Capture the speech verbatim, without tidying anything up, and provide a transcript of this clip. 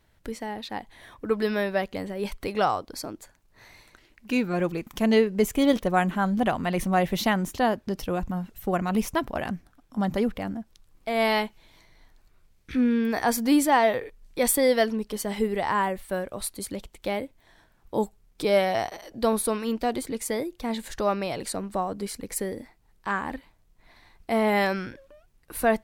isär så här. Och då blir man ju verkligen så här jätteglad och sånt. Gud vad roligt. Kan du beskriva lite vad den handlar om? Eller liksom vad är det för känsla du tror att man får när man lyssnar på den? Om man inte har gjort det ännu. Eh, mm, alltså det är så här, jag säger väldigt mycket så här hur det är för oss dyslektiker. Och eh, de som inte har dyslexi kanske förstår mer liksom vad dyslexi är. Eh, för att